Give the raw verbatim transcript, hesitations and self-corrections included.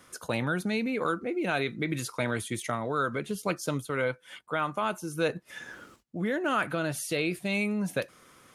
disclaimers, maybe, or maybe not, maybe disclaimer is too strong a word, but just like some sort of ground thoughts is that we're not going to say things that